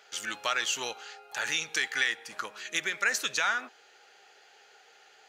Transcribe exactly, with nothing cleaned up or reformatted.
sviluppare il suo talento eclettico e ben presto Gian